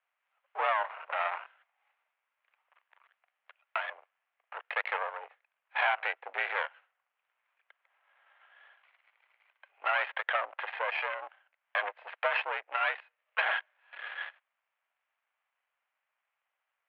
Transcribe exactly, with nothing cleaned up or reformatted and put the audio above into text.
Well, uh, I'm particularly happy to be here. Nice to come to session, and it's especially nice